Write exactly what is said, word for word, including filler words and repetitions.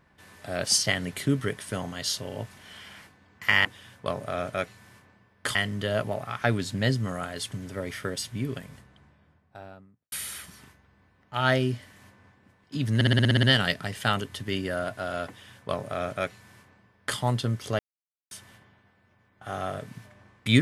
uh, Stanley Kubrick film I saw, and well, uh, uh, and uh, well, I was mesmerized from the very first viewing. Um, I even then, then I, I found it to be uh, uh, well, uh, a contemplative, uh,